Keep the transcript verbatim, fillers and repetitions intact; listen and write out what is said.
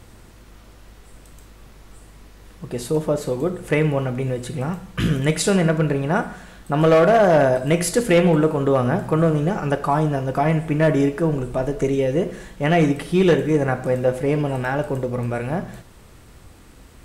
Okay, so far so good. frame one அப்படினு வெச்சுக்கலாம். Next வந்து என்ன பண்றீங்கன்னா நம்மளோட நெக்ஸ்ட் ஃப்ரேம் உள்ள கொண்டு வாங்க. கொண்டு வந்தீங்கன்னா அந்த காயின் அந்த காயின் பின்னாடி இருக்கு, உங்களுக்கு பார்த்தா தெரியாது. ஏன்னா இது கீழ இருக்கு. இத நான் இப்ப இந்த ஃப்ரேமை நான் மேலே கொண்டு போறேன் பாருங்க.